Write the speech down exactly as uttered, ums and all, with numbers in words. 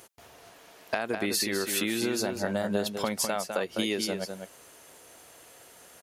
Adebisi refuses and Hernandez points out that he is in a